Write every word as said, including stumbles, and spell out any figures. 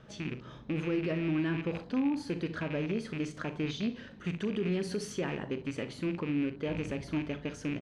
On voit également l'importance de travailler sur des stratégies plutôt de lien social avec des actions communautaires, des actions interpersonnelles.